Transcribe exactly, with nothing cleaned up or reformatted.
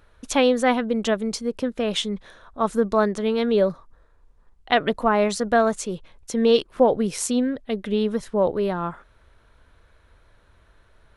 times I have been driven to the confession of the blundering Emile. It requires ability to make what we seem agree with what we are.